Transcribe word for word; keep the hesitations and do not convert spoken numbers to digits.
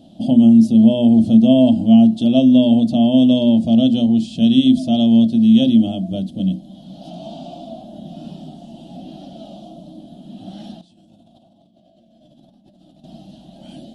من سواه فداه و عجل الله تعالی فرجه الشریف صلوات دیگری محبت کنید.